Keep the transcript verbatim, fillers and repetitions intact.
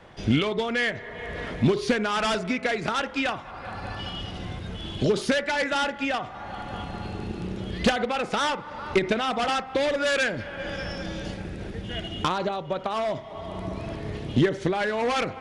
लोगों ने मुझसे नाराजगी का इजहार किया, गुस्से का इजहार किया कि अकबर साहब इतना बड़ा तोड़ दे रहे हैं। आज आप बताओ, ये फ्लाईओवर